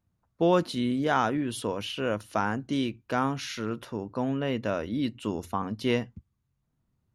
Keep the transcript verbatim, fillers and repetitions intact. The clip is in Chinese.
波吉亚寓所是梵蒂冈使徒宫内的一组房间。